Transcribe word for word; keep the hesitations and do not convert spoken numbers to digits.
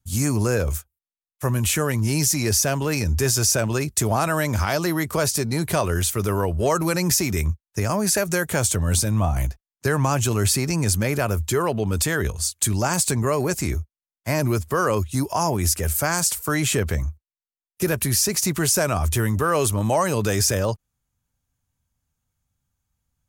you live. From ensuring easy assembly and disassembly to honoring highly requested new colors for their award-winning seating, they always have their customers in mind. Their modular seating is made out of durable materials to last and grow with you. And with Burrow, you always get fast, free shipping. Get up to sixty percent off during Burrow's Memorial Day sale